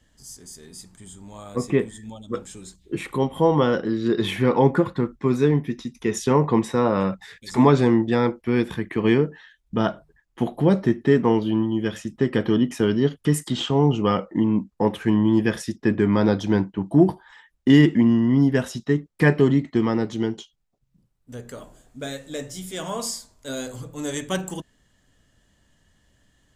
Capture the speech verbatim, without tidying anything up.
C'est c'est- c'est plus ou moins, c'est Ok, plus ou moins la bah, même chose. je comprends, mais je, je vais encore te poser une petite question, comme ça, euh, parce que Vas-y. moi j'aime bien un peu être curieux. Bah, pourquoi tu étais dans une université catholique? Ça veut dire, qu'est-ce qui change bah, une, entre une université de management tout court et une université catholique de management? D'accord. Ben, la différence, euh, on n'avait pas de cours